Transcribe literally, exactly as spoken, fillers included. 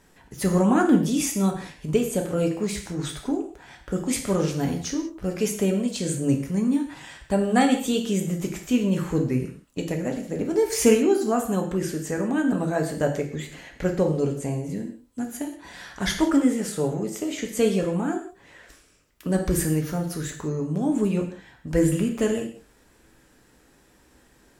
Цього роману дійсно йдеться про якусь пустку, про якусь порожнечу, про якесь таємниче зникнення, там навіть є якісь детективні ходи і так далі. І так далі. Вони всерйоз, власне, описують цей роман, намагаються дати якусь притомну рецензію на це, аж поки не з'ясовується, що це є роман, написаний французькою мовою без літери